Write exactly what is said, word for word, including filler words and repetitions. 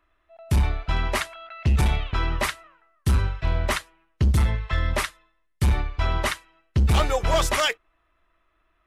I'm the worst like